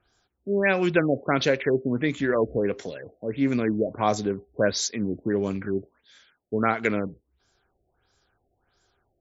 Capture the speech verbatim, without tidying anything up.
Yeah, we've done enough contact tracing. We think you're okay to play. Like, even though you've got positive tests in your tier one group, we're not going to